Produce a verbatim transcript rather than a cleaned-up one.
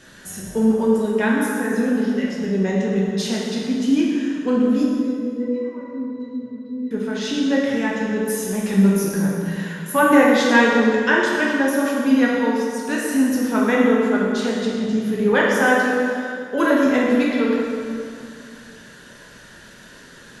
Um unsere ganz persönlichen Experimente mit ChatGPT und wie wir diese innovativen Technologie für verschiedene kreative Zwecke nutzen können. Von der Gestaltung ansprechender Social-Media-Posts bis hin zur Verwendung von ChatGPT für die Webseite oder die Entwicklung